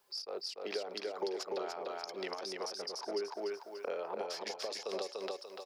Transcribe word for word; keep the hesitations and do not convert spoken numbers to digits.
als Spieler im Trikot, von daher finden die meisten das ganz cool, äh, haben auch viel Spaß dann dort.